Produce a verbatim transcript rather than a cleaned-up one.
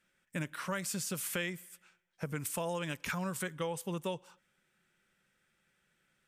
in a crisis of faith have been following a counterfeit gospel, that they'll